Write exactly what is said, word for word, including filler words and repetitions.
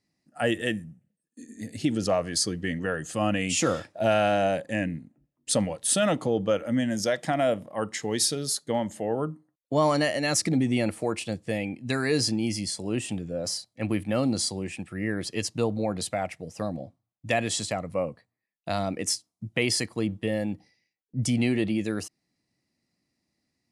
I it, he was obviously being very funny, sure, uh, and somewhat cynical. But I mean, is that kind of our choices going forward? Well, and, and that's going to be the unfortunate thing. There is an easy solution to this, and we've known the solution for years. It's build more dispatchable thermal. That is just out of vogue. Um, it's basically been denuded either